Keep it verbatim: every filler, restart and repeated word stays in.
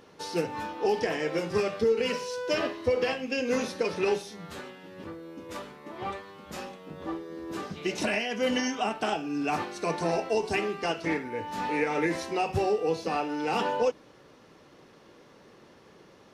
Och även för turister, för den vi nu ska slåss. Vi kräver nu att alla ska ta och tänka till. Jag lyssnar på oss alla och